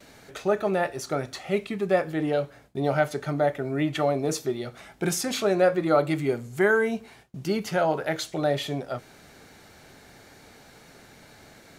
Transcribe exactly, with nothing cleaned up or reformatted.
Click on that, it's going to take you to that video, then you'll have to come back and rejoin this video. But essentially in that video I'll give you a very detailed explanation of